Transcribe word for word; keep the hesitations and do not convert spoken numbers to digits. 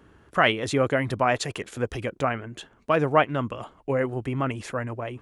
Pray, as you are going to buy a ticket for the Piggot Diamond, buy the right number, or it will be money thrown away.